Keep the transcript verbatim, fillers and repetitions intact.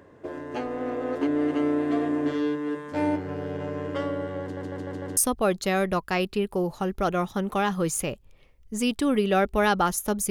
উচ্চ পৰ্যায়ৰ ডকাইতিৰ কৌশল প্ৰদৰ্শন কৰা হৈছে, যিটো ৰীলৰ পৰা বাস্তৱ